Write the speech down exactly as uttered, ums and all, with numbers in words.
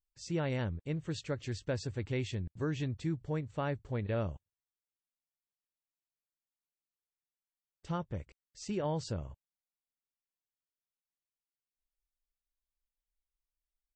C I M Infrastructure Specification, version two point five point zero. Topic. See also.